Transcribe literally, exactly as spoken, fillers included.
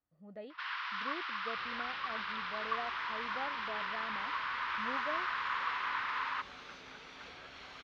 हुँदै द्रुत गतिमा अघि बढेर खैबर दर्रामा मुगल